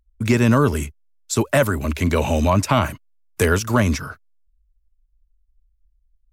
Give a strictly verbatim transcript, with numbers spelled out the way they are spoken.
Get in early so everyone can go home on time. There's Grainger.